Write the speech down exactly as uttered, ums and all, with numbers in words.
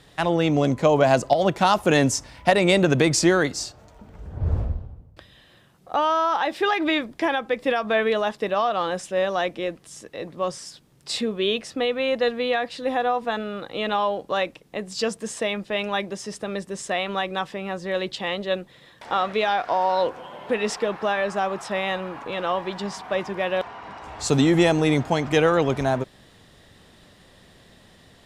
Natalie Mlinkova has all the confidence heading into the big series. Uh, I feel like we kind of picked it up where we left it out, honestly. Like it's, it was two weeks maybe that we actually had off, and you know, like it's just the same thing. Like the system is the same. Like nothing has really changed, and uh, we are all pretty skilled players, I would say, and you know, we just play together. So the U V M leading point getter looking at